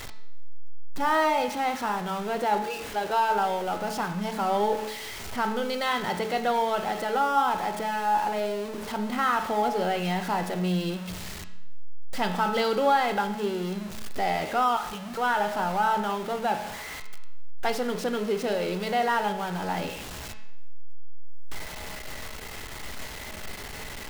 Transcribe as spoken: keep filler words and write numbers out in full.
ใช่ใช่ค่ะน้องก็จะวิ่งแล้วก็เราเราก็สั่งให้เขาทำนู่นนี่นั่นอาจจะกระโดดอาจจะลอดอาจจะอะไรทำท่าโพสหรืออะไรเงี้ยค่ะจะมีแข่งความเร็วด้วยบางทีแต่ก็อย่างที่ว่าแหละค่ะว่าน้องก็แบบไปสนุกสนุกเฉยๆไม่ได้ล่ารางวัลอะไร